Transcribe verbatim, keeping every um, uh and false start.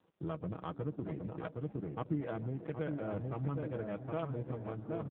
ලබන අතරතුරේ අතරතුරේ අපි මේකට සම්බන්ධ කරගත්තා මේ සම්බන්ධ